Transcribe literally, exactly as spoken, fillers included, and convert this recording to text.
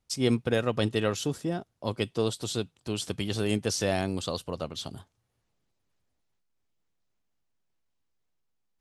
siempre ropa interior sucia o que todos tus, tus cepillos de dientes sean usados por otra persona?